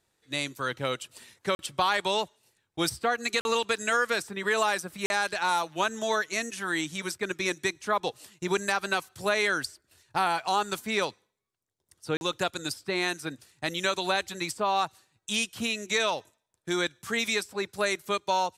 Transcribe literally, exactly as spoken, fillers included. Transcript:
name for a coach. Coach Bible was starting to get a little bit nervous, and he realized if he had uh, one more injury, he was going to be in big trouble. He wouldn't have enough players uh, on the field. So he looked up in the stands, and, and you know the legend, he saw E. King Gill, who had previously played football